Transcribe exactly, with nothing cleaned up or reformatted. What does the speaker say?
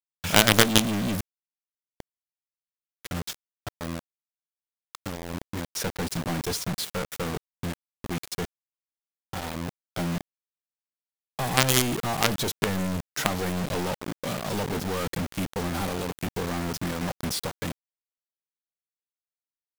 I don't mean you kind of um, you know, separated by distance for, for you know, a week or two. Um, and I I've just been traveling a lot uh, a lot with work and people, and had a lot of people around with me. I've not been stopping